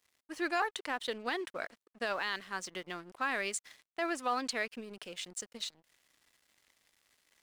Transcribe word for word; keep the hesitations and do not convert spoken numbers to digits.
With regard to Captain Wentworth, though Anne hazarded no inquiries, there was voluntary communication sufficient.